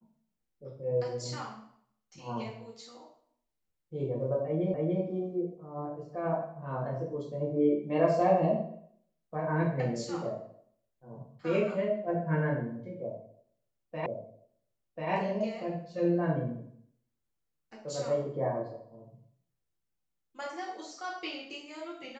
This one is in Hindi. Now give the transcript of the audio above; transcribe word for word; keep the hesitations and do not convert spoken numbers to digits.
तो फिर अच्छा, ठीक है, हाँ पूछो। ठीक है, तो बताइए बताइए कि आ, इसका, हाँ ऐसे पूछते हैं कि मेरा सर है पर आंख नहीं है, अच्छा। ठीक है। हाँ, हाँ पेट हाँ। है पर खाना नहीं है, ठीक है। पैर ठीक है है। पर चलना नहीं है। तो अच्छा, बताइए क्या हो सकता है। मतलब उसका पेट ही नहीं है और वो बिना